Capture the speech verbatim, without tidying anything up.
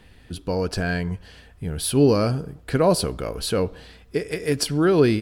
Boateng, you know, Sula could also go. So it, it's really